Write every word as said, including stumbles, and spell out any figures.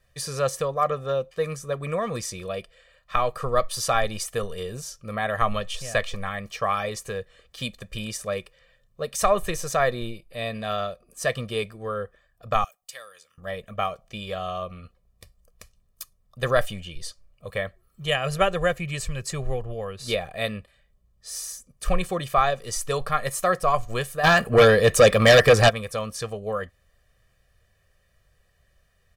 introduces us to a lot of the things that we normally see, like how corrupt society still is, no matter how much yeah. Section nine tries to keep the peace. Like, like Solid State Society and uh, Second Gig were about terrorism, right? About the um, the refugees, okay? Yeah, it was about the refugees from the two world wars. Yeah, and twenty forty-five is still kind. It starts off with that, where it's like America's having its own civil war.